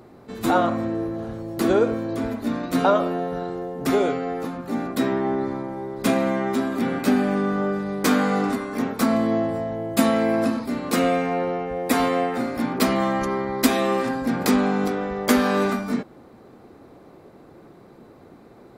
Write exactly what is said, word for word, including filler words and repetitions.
un, deux, un, deux.